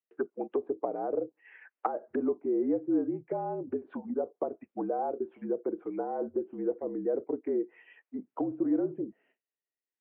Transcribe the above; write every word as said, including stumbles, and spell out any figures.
este punto separar a, de lo que ella se dedica, de su vida particular, de su vida personal, de su vida familiar, porque construyeron sin